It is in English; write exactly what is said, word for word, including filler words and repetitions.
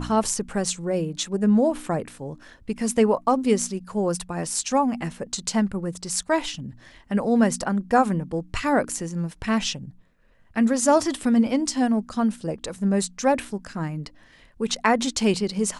half-suppressed rage were the more frightful because they were obviously caused by a strong effort to temper with discretion an almost ungovernable paroxysm of passion, and resulted from an internal conflict of the most dreadful kind, which agitated his